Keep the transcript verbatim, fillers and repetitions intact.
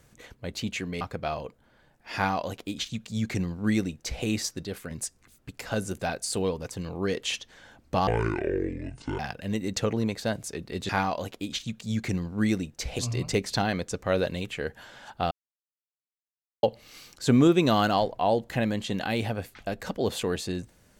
My teacher made talk about how like it, you, you can really taste the difference because of that soil that's enriched by all of that. And it, it totally makes sense. It, it just how like it, you, you can really taste uh-huh. it. It takes time. It's a part of that nature. Uh, so moving on, I'll, I'll kind of mention, I have a, a couple of sources